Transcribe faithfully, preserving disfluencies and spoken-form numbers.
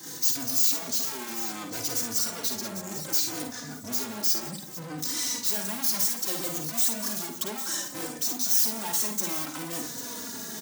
C'est une édition qui, euh, bah, qui a fait une très belle cérémonie. Qu'est-ce que vous annoncez? mmh. J'avance, en fait, il y a des boussons réseaux euh, qui, qui sont en fait un, un